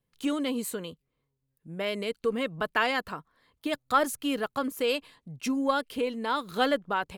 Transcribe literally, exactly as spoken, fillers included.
کیوں نہیں سنی؟ میں نے تمہیں بتایا تھا کہ قرض کی رقم سے جوا کھیلنا غلط بات ہے۔